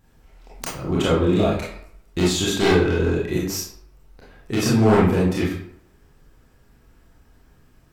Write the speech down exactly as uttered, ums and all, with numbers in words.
uh, which I really like. It's just a, it's, it's a more inventive